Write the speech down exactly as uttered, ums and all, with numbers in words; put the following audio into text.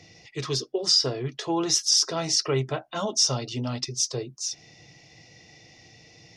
It was also tallest skyscraper outside United States.